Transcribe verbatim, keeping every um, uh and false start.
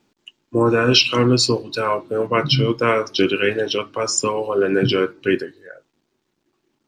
مادرش قبل سقوط هواپیما بچه رو در جلیقه نجات بسته و حالا نجات پیدا کرده.